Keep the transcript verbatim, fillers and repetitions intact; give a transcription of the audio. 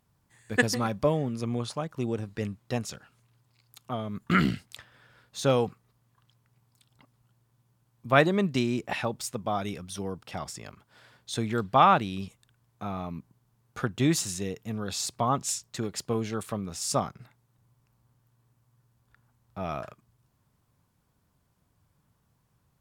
because my bones most likely would have been denser. Um, so vitamin D helps the body absorb calcium. So your body um, produces it in response to exposure from the sun. Uh,